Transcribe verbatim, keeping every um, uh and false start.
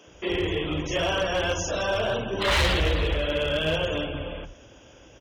الجسد